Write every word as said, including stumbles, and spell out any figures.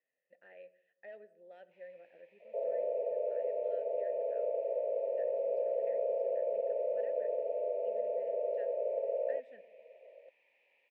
I, I always love hearing about other people's stories because I love hearing about that cultural heritage and that makeup, whatever it is, even if it is just, I understand